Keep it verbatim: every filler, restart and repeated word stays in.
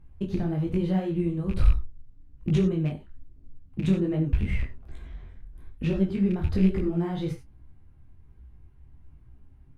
et qu'il en avait déjà élu une autre, Joe m'aimait. Joe ne m'aime plus. J'aurais dû lui marteler que mon âge est